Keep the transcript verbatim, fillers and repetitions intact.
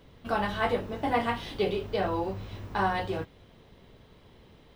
ก่อนนะคะเดี๋ยวไม่เป็นไรค่ะเดี๋ยวเดี๋ยวเดี๋ยว